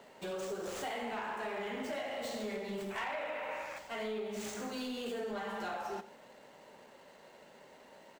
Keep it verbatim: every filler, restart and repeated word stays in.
You'll set back down into it, pushing your knees out, and then you're squeezing left up. So